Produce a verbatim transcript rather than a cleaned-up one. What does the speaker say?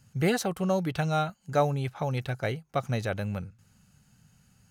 बे सावथुनाव बिथाङा गावनि फावनि थाखाय बाख्नायजादोंमोन।